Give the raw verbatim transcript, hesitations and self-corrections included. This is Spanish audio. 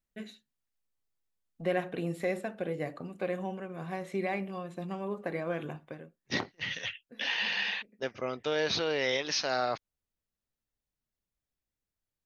De las princesas, pero ya como tú eres hombre me vas a decir, ay no, esas no me gustaría verlas, pero De pronto eso de Elsa,